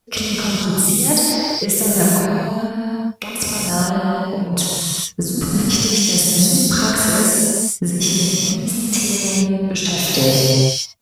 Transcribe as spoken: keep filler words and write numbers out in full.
kompliziert, ist dann im Grunde ganz banal und super wichtig, dass die Praxis sich mit diesen Themen beschäftigt.